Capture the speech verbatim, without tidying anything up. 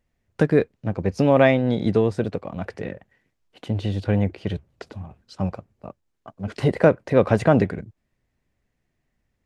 全くなんか別のラインに移動するとかはなくて、一日中鶏肉切るってのは寒かった。あなんか手、手が、手がかじかんでくる。